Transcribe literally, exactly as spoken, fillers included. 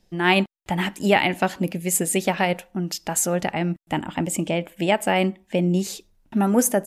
Nein, dann habt ihr einfach eine gewisse Sicherheit und das sollte einem dann auch ein bisschen Geld wert sein. Wenn nicht, man muss dazu